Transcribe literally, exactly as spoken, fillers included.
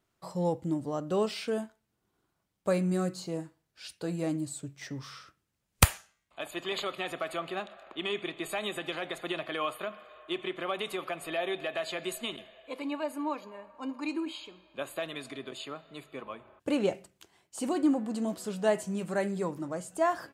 Хлопну в ладоши, поймете, что я несу чушь. От светлейшего князя Потемкина имею предписание задержать господина Калиостро и припроводить его в канцелярию для дачи объяснений. Это невозможно, он в грядущем. Достанем из грядущего, не впервой. Привет! Сегодня мы будем обсуждать не вранье в новостях,